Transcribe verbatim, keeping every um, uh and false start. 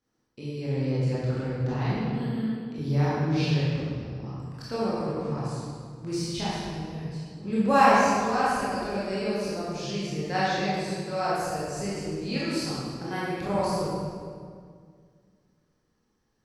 И ради открою тайну, Мгм. я уже подумала, кто вокруг вас. Вы сейчас поймете. Любая ситуация, которая дается вам в жизни, даже эта ситуация с этим вирусом, она не просто